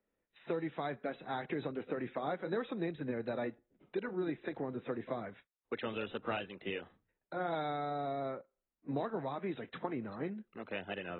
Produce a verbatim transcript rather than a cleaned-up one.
thirty-five best actors under thirty-five, and there were some names in there that I didn't really think were under thirty-five. Which ones are surprising to you? Uh, Margot Robbie is like twenty-nine. Okay, I didn't know